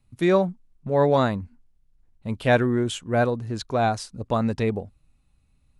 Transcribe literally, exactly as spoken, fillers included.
Veal, more wine." And Caderousse rattled his glass upon the table.